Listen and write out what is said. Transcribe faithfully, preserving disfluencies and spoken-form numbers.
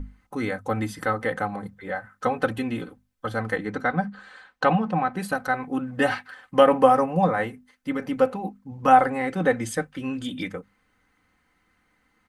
Aku ya kondisi kalau kayak kamu itu ya, kamu terjun di perusahaan kayak gitu karena kamu otomatis akan udah baru-baru mulai tiba-tiba tuh barnya itu udah di set tinggi gitu.